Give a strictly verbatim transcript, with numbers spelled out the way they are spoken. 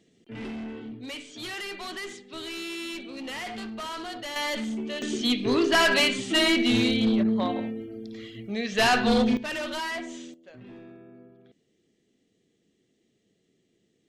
Messieurs les beaux esprits, vous n'êtes pas modestes si vous avez séduit. Oh, nous avons fait le reste.